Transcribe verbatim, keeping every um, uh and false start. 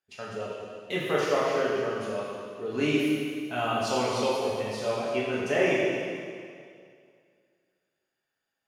in terms of infrastructure, in terms of relief, uh, so on and so forth. And so at the end of the day,